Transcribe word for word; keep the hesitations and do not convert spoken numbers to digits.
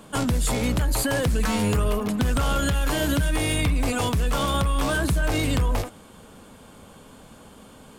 همشی دست بگیرم نگار درد نمیرم نگارم از نمیرم